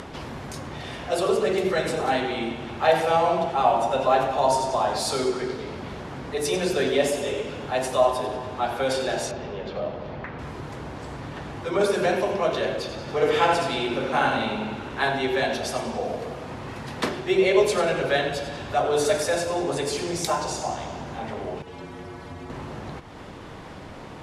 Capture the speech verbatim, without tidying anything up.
As well as making friends in I B, I found out that life passes by so quickly. It seemed as though yesterday I'd started my first lesson in year twelve. The most eventful project would have had to be the planning and the event of some form. Being able to run an event that was successful was extremely satisfying.